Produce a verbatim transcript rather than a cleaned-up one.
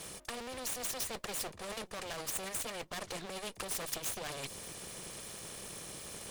Al menos eso se presupone por la ausencia de partes médicos oficiales.